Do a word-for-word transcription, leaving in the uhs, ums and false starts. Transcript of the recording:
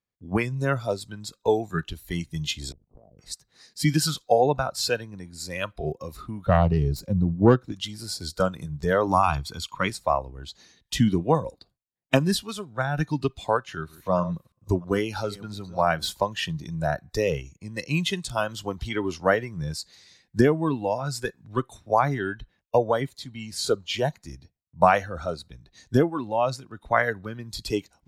win their husbands over to faith in Jesus Christ. See, this is all about setting an example of who God is and the work that Jesus has done in their lives as Christ followers to the world. And this was a radical departure from the way husbands and wives functioned in that day. In the ancient times when Peter was writing this, there were laws that required a wife to be subjected by her husband. There were laws that required women to take